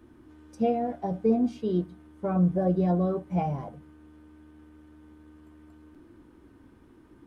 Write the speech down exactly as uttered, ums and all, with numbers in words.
Tear a thin sheet from the yellow pad.